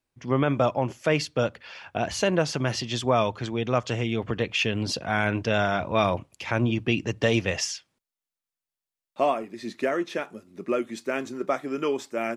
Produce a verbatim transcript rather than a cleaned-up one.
remember on Facebook, uh, send us a message as well, because we'd love to hear your predictions. And, uh, well, can you beat the Davis? Hi, this is Gary Chapman, the bloke who stands in the back of the North Stand